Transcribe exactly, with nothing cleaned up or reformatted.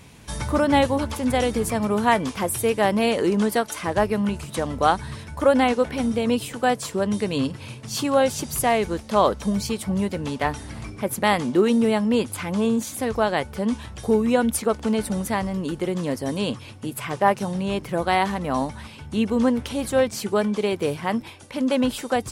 코로나십구 확진자를 대상으로 한 닷새 간의 의무적 자가격리 규정과 코로나십구 팬데믹 휴가 지원금이 시월 십사일부터 동시 종료됩니다. 하지만 노인 요양 및 장애인 시설과 같은 고위험 직업군에 종사하는 이들은 여전히 이 자가격리에 들어가야 하며 이 부문 캐주얼 직원들에 대한 팬데믹 휴가